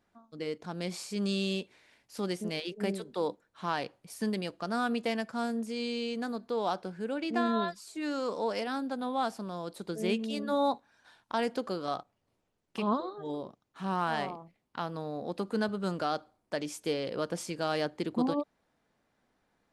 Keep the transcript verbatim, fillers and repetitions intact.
ので、試しに、そうですね、一回ちょっうん。と、はい、住んでみようかな、みたいな感じなのと、あと、フロリダうん。州を選んだのは、その、ちょっとう税金ん。の、あれとかが、結あ構、はい、あ。あの、お得な部分があったりして、私がやってることにあ